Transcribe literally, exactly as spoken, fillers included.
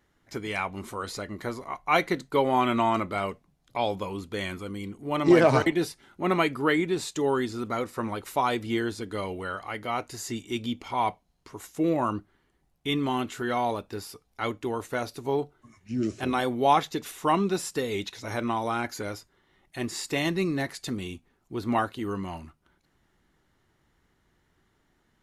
to the album for a second, because I could go on and on about all those bands. I mean, one of my yeah. greatest one of my greatest stories is about from like five years ago, where I got to see Iggy Pop perform in Montreal at this outdoor festival. Beautiful. And I watched it from the stage because I had an all access, and standing next to me was Marky Ramone.